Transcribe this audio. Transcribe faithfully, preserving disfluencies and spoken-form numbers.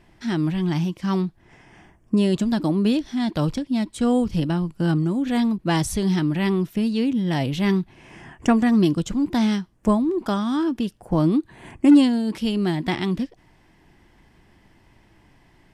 hàm răng lại hay không. Như chúng ta cũng biết, ha, tổ chức nha chu thì bao gồm nướu răng và xương hàm răng phía dưới lợi răng. Trong răng miệng của chúng ta vốn có vi khuẩn. Nếu như khi mà ta ăn thức